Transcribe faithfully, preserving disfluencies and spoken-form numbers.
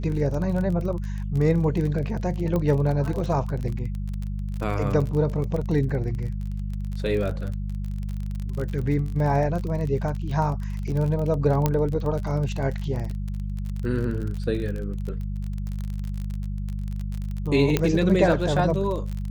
Motive लिया था ना इन्होंने, मतलब मेन मोटिव इनका क्या था कि ये लोग यमुना नदी को साफ कर देंगे, हाँ हाँ एकदम पूरा प्रॉपर क्लीन कर देंगे। सही बात है। बट अभी मैं आया ना तो मैंने देखा कि हाँ इन्होंने मतलब ग्राउंड लेवल पे थोड़ा काम स्टार्ट किया है। हम्म हम्म, हम्म, सही कह रहे हो बिल्कुल। तो इ- वैसे इनने तो तुम्हें मेरे क्या हिसाब से लगता है शायद मतलब वो